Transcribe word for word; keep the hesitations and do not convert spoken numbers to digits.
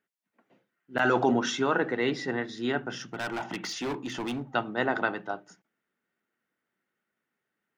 La locomoció requereix energia per superar la fricció i sovint també la gravetat.